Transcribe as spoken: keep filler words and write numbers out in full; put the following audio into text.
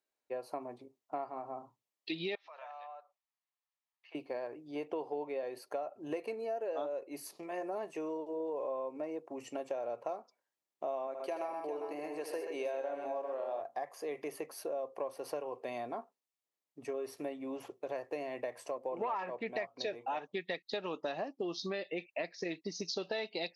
या समझी। हाँ, हाँ, हाँ। तो ये फ़र्क है। अ, ठीक है, ये तो हो गया इसका। लेकिन यार हाँ। अ, इसमें ना जो अ, मैं ये पूछना चाह रहा था अ, क्या नाम बोलते हैं जैसे एआरएम और एक्स एटी सिक्स प्रोसेसर होते हैं ना, जो इसमें यूज़ रहते हैं डेस्कटॉप और वो लैपटॉप में आपने आर्किटेक्चर देखा? आर्किटेक्चर होता है, तो उसमें एक एक्स एटी सिक्स होता है, एक एक्स